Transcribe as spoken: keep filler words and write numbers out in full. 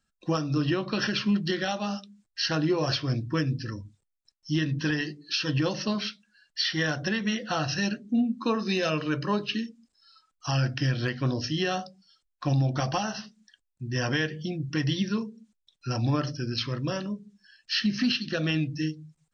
Cuando oyó que Jesús llegaba, salió a su encuentro, y entre sollozos se atreve a hacer un cordial reproche al que reconocía como capaz de haber impedido la muerte de su hermano si físicamente